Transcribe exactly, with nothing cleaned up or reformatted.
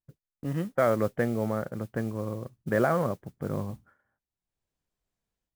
Ujú. Claro, los tengo más, los tengo de lado, nomás, pues, pero